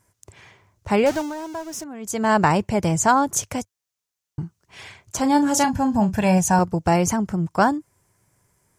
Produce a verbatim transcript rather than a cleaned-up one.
반려동물 함바구스 물지마 마이패드에서 치카, 천연 화장품 봉프레에서 모바일 상품권,